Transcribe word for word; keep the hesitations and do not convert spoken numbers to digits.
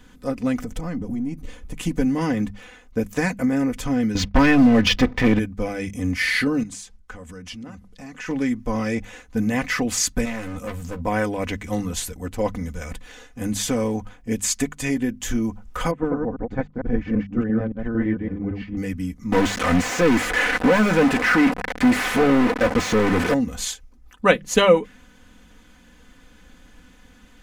that length of time. But we need to keep in mind that that amount of time is by and large dictated by insurance coverage, not actually by the natural span of the biologic illness that we're talking about. And so it's dictated to cover or protect the patient during that period in which he may be most unsafe, rather than to treat the full episode of illness. Right. So